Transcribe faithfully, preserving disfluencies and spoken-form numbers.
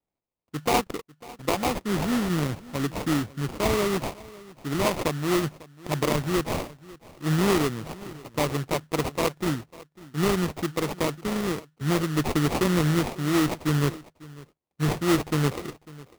Итак, домашней жизни, Алексей Михайлович, являл собой образец умеренности, скажем так, простоты. Умеренности и простоты может быть совершенно не свойственных, не свойственных